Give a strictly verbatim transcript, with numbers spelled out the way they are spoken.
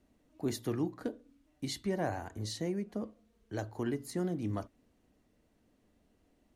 Questo look ispirerà in seguito la collezione di Matteo